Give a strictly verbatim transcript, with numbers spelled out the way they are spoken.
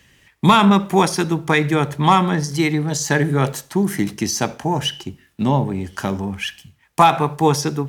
Мама по саду пойдет, мама с дерева сорвет туфельки, сапожки, новые колошки. Папа по саду